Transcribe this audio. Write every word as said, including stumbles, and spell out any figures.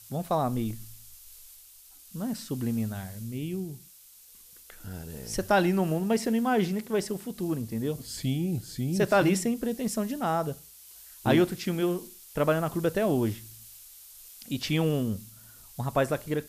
Vamos falar meio... Não é subliminar, meio... Você é... tá ali no mundo, mas você não imagina que vai ser o futuro, entendeu? Sim, sim. Você tá sim. ali sem pretensão de nada. Sim. Aí outro tio meu trabalhando na clube até hoje. E tinha um, um rapaz lá que